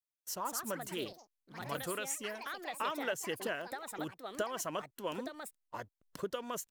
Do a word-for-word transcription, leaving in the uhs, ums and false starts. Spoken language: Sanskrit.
सास् मध्ये मधुरस्य आम्लस्य च उत्तमसमत्वम् अद्भुतम् अस्ति।